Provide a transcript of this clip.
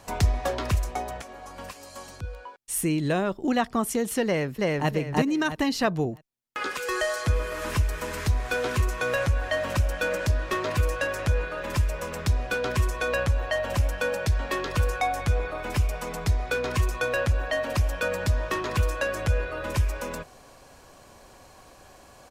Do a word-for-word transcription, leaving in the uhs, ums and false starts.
C'est l'heure où l'arc-en-ciel se lève, lève avec lève, Denis Martin-Chabot.